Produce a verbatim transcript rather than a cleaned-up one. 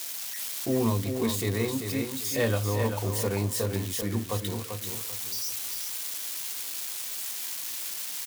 Uno di questi eventi è la loro conferenza degli sviluppatori.